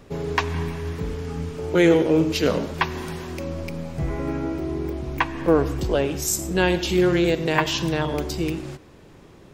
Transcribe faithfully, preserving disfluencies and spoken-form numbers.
Whale Ojo. Birthplace, Nigerian nationality.